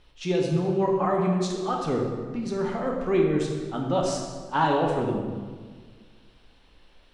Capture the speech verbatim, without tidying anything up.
She has no more arguments to utter. These are her prayers, and thus I offer them.